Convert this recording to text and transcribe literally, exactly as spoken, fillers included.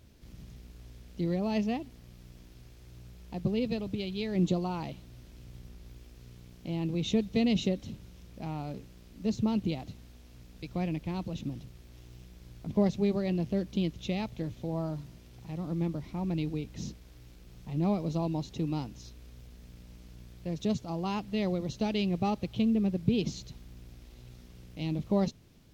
Do you realize that? I believe it'll be a year in July. And we should finish it uh, this month yet. Be quite an accomplishment. Of course, we were in the thirteenth chapter for, I don't remember how many weeks. I know it was almost two months. There's just a lot there. We were studying about the kingdom of the beast. And, of course,